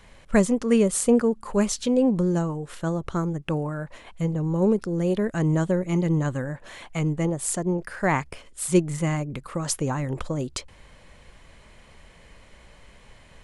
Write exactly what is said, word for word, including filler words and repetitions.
Presently a single questioning blow fell upon the door, and a moment later another and another, and then a sudden crack zigzagged across the iron plate.